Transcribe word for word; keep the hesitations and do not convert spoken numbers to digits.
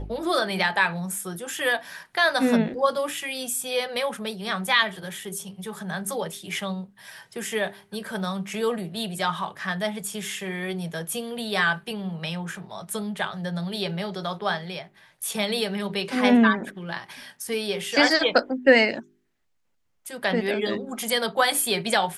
工作的那家大公司，就是干的很嗯多都是一些没有什么营养价值的事情，就很难自我提升。就是你可能只有履历比较好看，但是其实你的经历啊，并没有什么增长，你的能力也没有得到锻炼，潜力也没有被开发嗯，出来，所以也是，其实而且本对就感觉对的对的，人物之间的关系也比较